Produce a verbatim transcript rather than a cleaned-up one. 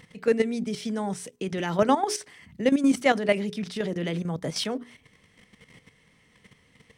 l'économie, des finances et de la relance, le ministère de l'Agriculture et de l'Alimentation